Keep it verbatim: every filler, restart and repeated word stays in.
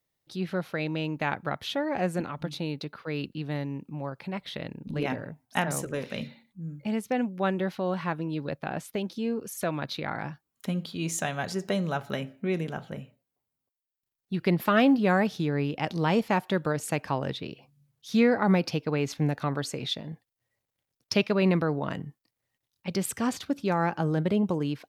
Thank you for framing that rupture as an opportunity to create even more connection later. Yeah, absolutely. So it has been wonderful having you with us. Thank you so much, Yara. Thank you so much. It's been lovely, really lovely. You can find Yara Heery at Life After Birth Psychology. Here are my takeaways from the conversation. Takeaway number one. I discussed with Yara a limiting belief